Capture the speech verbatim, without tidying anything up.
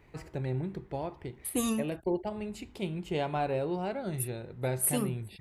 que também é muito pop, Sim, ela é totalmente quente, é amarelo laranja, sim. basicamente.